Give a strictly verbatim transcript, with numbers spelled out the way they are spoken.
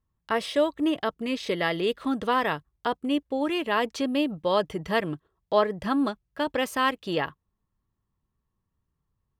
अशोक ने अपने शिलालेखों द्वारा अपने पूरे राज्य में बौद्ध धर्म और धम्म का प्रसार किया।